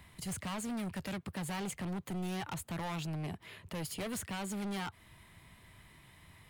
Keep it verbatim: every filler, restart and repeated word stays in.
высказываниями, которые показались кому-то неосторожными. То есть ее высказывания